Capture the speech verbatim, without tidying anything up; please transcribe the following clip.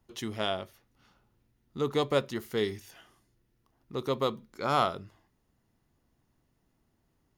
what you have. Look up at your faith. Look up at God.